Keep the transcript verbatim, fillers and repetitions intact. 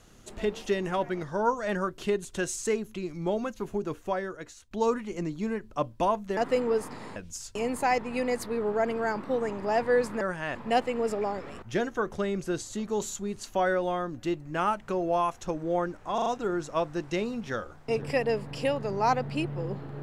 pitched in, helping her and her kids to safety moments before the fire exploded in the unit above their Nothing was heads. Inside the units. We were running around pulling levers. Their head. Nothing was alarming. Jennifer claims the Siegel Suites fire alarm did not go off to warn others of the danger. It could have killed a lot of people.